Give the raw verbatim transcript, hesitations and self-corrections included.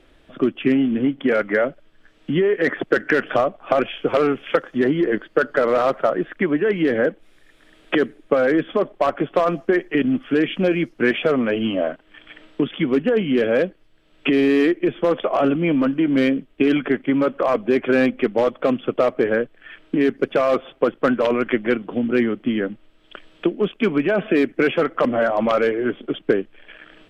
को चेंज नहीं किया गया, ये एक्सपेक्टेड था। हर हर शख्स यही एक्सपेक्ट कर रहा था। इसकी वजह यह है कि इस वक्त पाकिस्तान पे इन्फ्लेशनरी प्रेशर नहीं है। उसकी वजह यह है कि इस वक्त आलमी मंडी में तेल की कीमत आप देख रहे हैं कि बहुत कम सतह पे है, ये पचास पचपन डॉलर के गिर्द घूम रही होती है, तो उसकी वजह से प्रेशर कम है हमारे इस, इस पे।